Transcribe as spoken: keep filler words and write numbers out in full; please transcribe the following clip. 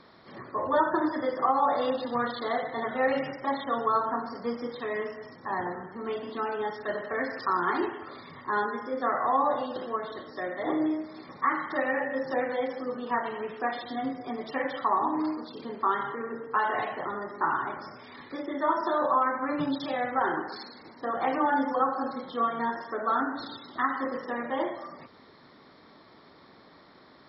Well, welcome to this all-age worship, and a very special welcome to visitors um, who may be joining us for the first time. Um, this is our all-age worship service. After the service, we'll be having refreshments in the church hall, which you can find through either exit on the side. This is also our Bring and Share lunch. So everyone is welcome to join us for lunch after the service.